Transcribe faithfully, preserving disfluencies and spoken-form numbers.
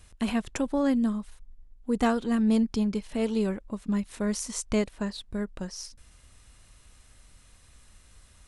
I have trouble enough without lamenting the failure of my first steadfast purpose.